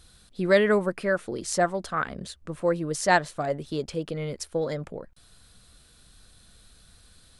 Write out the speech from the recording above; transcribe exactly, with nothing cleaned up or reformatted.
He read it over carefully several times before he was satisfied that he had taken in its full import.